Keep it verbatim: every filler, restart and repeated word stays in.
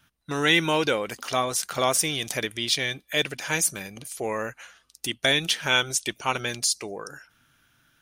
Marie modeled clothing in television advertisement for the Benchham's department store.